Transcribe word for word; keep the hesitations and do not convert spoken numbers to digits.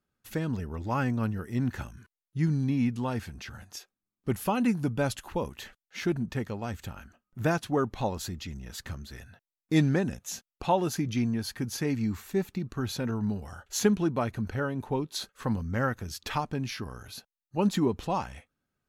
family relying on your income, you need life insurance. But finding the best quote shouldn't take a lifetime. That's where Policy Genius comes in. In minutes, Policy Genius could save you fifty percent or more simply by comparing quotes from America's top insurers. Once you apply,